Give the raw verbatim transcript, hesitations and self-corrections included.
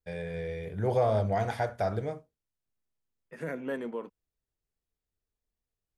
آه، لغة معينة حابب تتعلمها؟ الماني برضه.